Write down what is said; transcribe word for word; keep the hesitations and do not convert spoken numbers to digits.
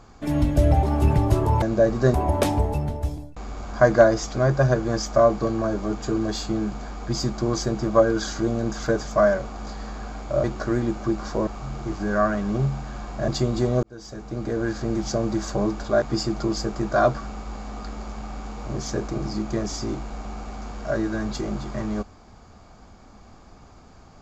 and I didn't. Hi guys, tonight I have installed on my virtual machine P C Tools Antivirus Ring and Threadfire. Uh, make really quick for if there are any, and change any of the setting. Everything is on default, like P C Tools set it up. In settings you can see I didn't change any of